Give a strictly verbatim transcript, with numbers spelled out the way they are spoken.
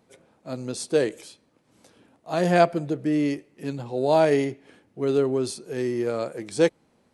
on mistakes. I happened to be in Hawaii where there was a uh, executive